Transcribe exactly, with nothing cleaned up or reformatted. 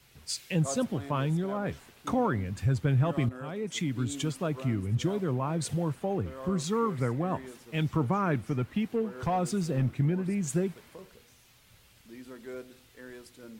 and simplifying your life. Corient has been helping high achievers just like you enjoy their lives more fully, preserve their wealth, and provide for the people, causes, and communities they... These are good areas to invest.